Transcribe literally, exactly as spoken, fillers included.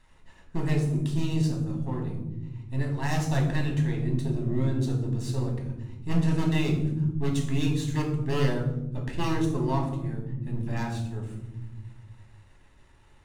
who has the keys of the hoarding. And at last I penetrate into the ruins of the basilica, into the nave, which being stripped bare appears the loftier and vaster